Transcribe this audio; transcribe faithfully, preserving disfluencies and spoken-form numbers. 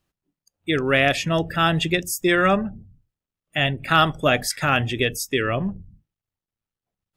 irrational conjugates theorem and complex conjugates theorem.